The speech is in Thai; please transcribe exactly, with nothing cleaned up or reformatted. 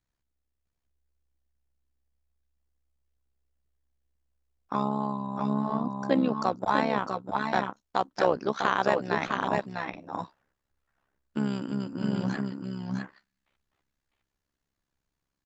อ๋อ ขึ้นอยู่กับวข่าึ้นออยาู่กกับว่าแบบอยากตอบโจทย์ลูกค้าแบบไหนลูกค้าเนาะแบบไหนเนาะอืม อืม ๆ ค่ะ ๆ